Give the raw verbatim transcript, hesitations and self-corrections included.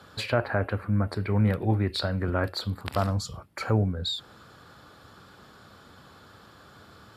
Der Statthalter von Macedonia Ovid sein Geleit zum Verbannungsort Tomis.